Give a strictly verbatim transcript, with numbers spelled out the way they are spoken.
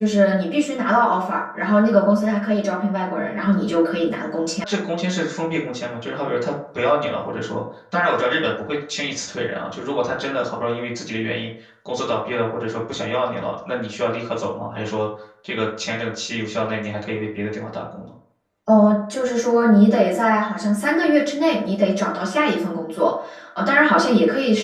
就是你必须拿到 offer， 然后那个公司还可以招聘外国人，然后你就可以拿工签。这个工签是封闭工签吗？就是好比说他不要你了，或者说，当然我知道日本不会轻易辞退人啊。就如果他真的好不容易因为自己的原因公司倒闭了，或者说不想要你了，那你需要立刻走吗？还是说这个签证期有效内你还可以为别的地方打工呢？哦，就是说你得在好像三个月之内，你得找到下一份工作。呃，当然好像也可以